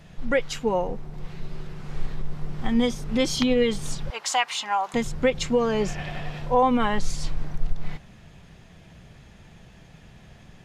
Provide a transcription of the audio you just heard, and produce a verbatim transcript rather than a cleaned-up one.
britch wool. And this, this ewe is exceptional. This britch wool is almost